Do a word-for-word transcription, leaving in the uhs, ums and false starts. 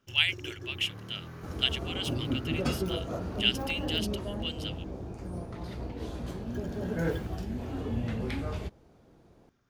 वायट घडपाक शकता ताचे परस म्हाका तरी दिसता जास्तीन जास्त ओपन जावप.